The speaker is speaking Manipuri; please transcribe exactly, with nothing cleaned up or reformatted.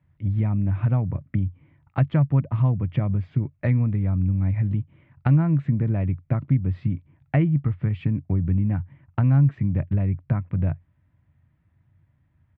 ꯌꯥꯝꯅ ꯍꯔꯥꯎꯕ ꯄꯤ꯫ ꯑꯆꯥꯄꯣꯠ ꯑꯍꯥꯎꯕ ꯆꯥꯕꯁꯨ ꯑꯩꯉꯣꯟꯗ ꯌꯥꯝ ꯅꯨꯡꯉꯥꯏꯍꯜꯂꯤ꯫ ꯑꯉꯥꯡꯁꯤꯡꯗ ꯂꯥꯏꯔꯤꯛ ꯇꯥꯛꯄꯤꯕꯁꯤ ꯑꯩꯒꯤ ꯄ꯭ꯔꯣꯐꯦꯁꯟ ꯑꯣꯏꯕꯅꯤꯅ ꯑꯉꯥꯡꯁꯤꯡꯗ ꯂꯥꯏꯔꯤꯛ ꯇꯥꯛꯄꯗ